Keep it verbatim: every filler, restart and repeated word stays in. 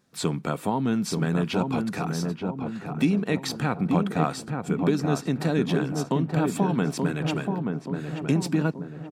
zum Performance Manager Podcast, dem Expertenpodcast für Business Intelligence und Performance Management. Inspira-